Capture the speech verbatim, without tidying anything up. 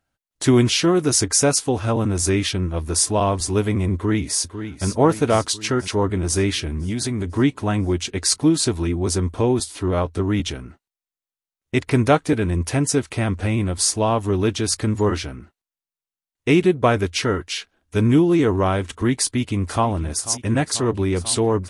To ensure the successful Hellenization of the Slavs living in Greece, an Orthodox Church organization using the Greek language exclusively was imposed throughout the region. It conducted an intensive campaign of Slav religious conversion. Aided by the Church, the newly arrived Greek-speaking colonists inexorably absorbed